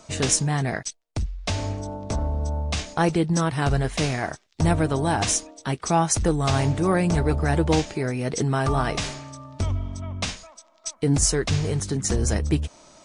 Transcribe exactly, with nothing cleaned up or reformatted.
manner. I did not have an affair, nevertheless, I crossed the line during a regrettable period in my life. In certain instances it became